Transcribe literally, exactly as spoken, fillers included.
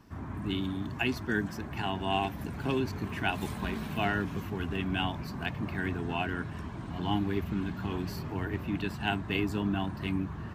The icebergs that calve off the coast can travel quite far before they melt, so that can carry the water a long way from the coast. Or if you just have basal melting